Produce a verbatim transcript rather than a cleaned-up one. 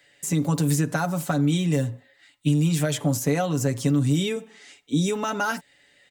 Assim, enquanto eu visitava a família em Lins Vasconcelos, aqui no Rio, e uma marca